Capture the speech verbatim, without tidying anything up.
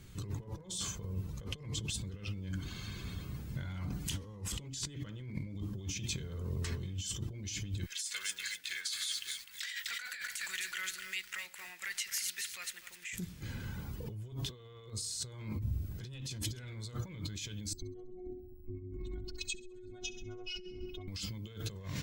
круг вопросов, по которым, собственно, граждане, в том числе и по ним, могут получить юридическую помощь в виде представления их интересов в суде. А какая категория граждан имеет право к вам обратиться с бесплатной помощью? Вот с принятием федерального закона в две тысячи одиннадцатом году эта категория значительно расширена, потому что ну, до этого